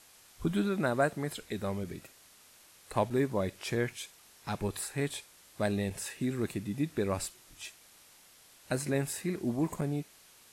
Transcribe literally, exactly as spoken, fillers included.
حدود نود متر ادامه بدید. تابلوی وایت چرچ، ابوتس هچ و لنس هیل رو که دیدید به راست بپیچید. از لنس هیل عبور کنید